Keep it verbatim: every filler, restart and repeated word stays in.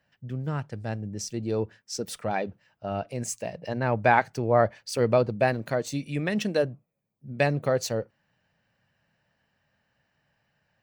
do not abandon this video, subscribe uh, instead. And now back to our story about abandoned carts. You, you mentioned that abandoned carts are